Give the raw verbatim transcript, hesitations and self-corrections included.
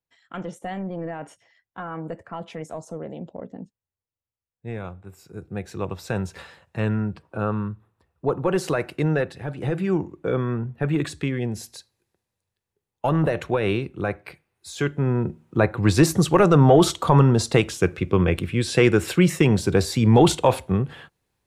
understanding that um, that culture is also really important. Yeah, that's, it makes a lot of sense. And um, what what is like in that? Have you have you um, have you experienced on that way like certain like resistance? What are the most common mistakes that people make? If you say the three things that I see most often,